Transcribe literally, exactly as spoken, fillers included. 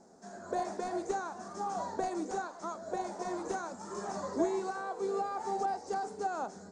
Ba baby duck, baby duck, uh, ba baby duck. We live, we live from Westchester.